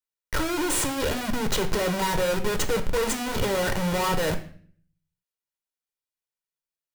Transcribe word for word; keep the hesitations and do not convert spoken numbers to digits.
Clear the sea and beach of dead matter which would poison the air and water.